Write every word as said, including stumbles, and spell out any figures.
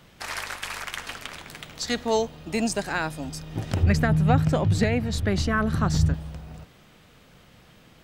Schiphol, dinsdagavond. En ik sta te wachten op zeven speciale gasten.